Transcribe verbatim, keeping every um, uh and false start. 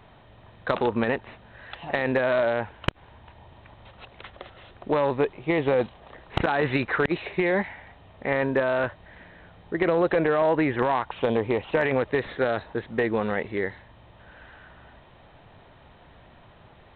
couple of minutes. And, uh, well, the, here's a Sizey Creek here, and uh, we're going to look under all these rocks under here, starting with this, uh, this big one right here.